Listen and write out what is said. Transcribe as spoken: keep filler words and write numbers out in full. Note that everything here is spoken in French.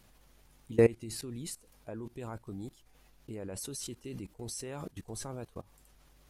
Il a été soliste à l'Opéra-Comique et à la Société des concerts du Conservatoire.